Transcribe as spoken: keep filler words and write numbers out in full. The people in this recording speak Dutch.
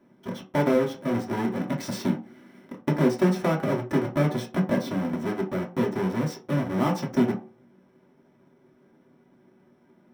zoals paddo's, L S D en ecstasy. Ik lees steeds vaker over therapeutische toepassingen, bijvoorbeeld bij P T S S en relatietherapie.